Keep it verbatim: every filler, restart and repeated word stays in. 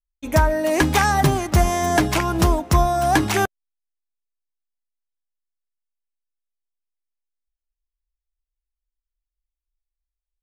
गल कर दे थोनू कोच